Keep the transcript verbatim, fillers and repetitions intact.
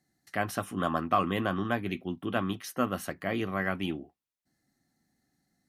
Descansa fonamentalment en una agricultura mixta de secà i regadiu.